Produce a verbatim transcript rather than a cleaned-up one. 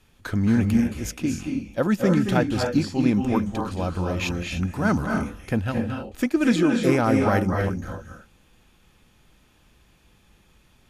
Communicate is key. Everything you type is equally important to collaboration, and Grammarly can help. Think of it as your A I writing partner.